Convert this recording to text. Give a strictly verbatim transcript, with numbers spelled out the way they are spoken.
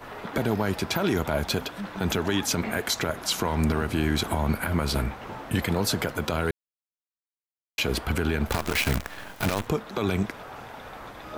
Better way to tell you about it than to read some extracts from the reviews on Amazon. You can also get the diary as Pavilion Publishing, and I'll put the link